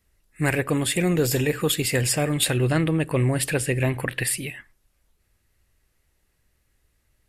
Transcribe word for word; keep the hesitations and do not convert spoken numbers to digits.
me reconocieron desde lejos y se alzaron saludándome con muestras de gran cortesía.